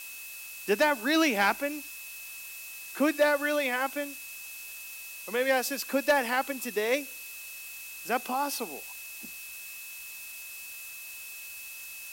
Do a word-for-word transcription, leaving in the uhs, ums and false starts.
Did that really happen? Could that really happen? Or maybe ask this, could that happen today? Is that possible?